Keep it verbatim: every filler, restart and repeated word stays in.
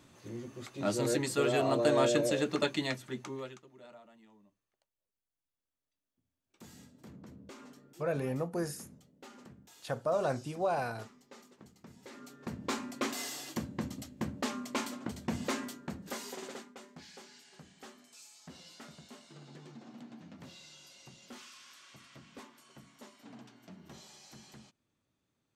Já jsem si myslel, že na té mášence, že to taky nějak splikuju a že to bude hrát ani hovno. Órale, no pues... Chapado la Antigua...